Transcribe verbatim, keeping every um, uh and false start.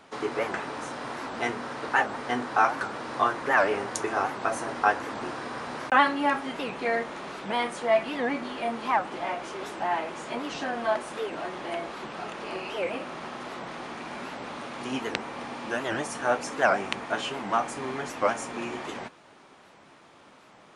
dependence, and I'm an arc on Clarion behalf as an advocate. Um, you have to take your meds regularly and you have to exercise, and you shall not stay on bed. Okay? Leader, the nurse helps Clarion assume maximum responsibility.